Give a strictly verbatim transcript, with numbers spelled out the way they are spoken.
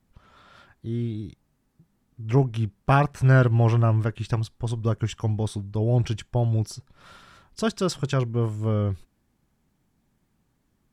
i drugi partner może nam w jakiś tam sposób do jakiegoś kombosu dołączyć, pomóc. Coś, co jest chociażby w